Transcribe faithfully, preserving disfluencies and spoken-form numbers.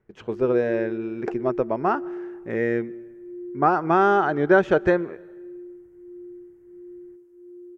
שחוזר לקדמת הבמה. מה, מה, אני יודע שאתם